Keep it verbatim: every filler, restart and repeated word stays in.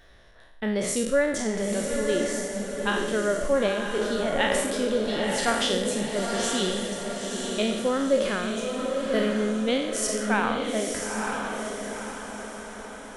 and the superintendent of police, after reporting that he had executed the instructions he had received, informed the Count that an immense crowd had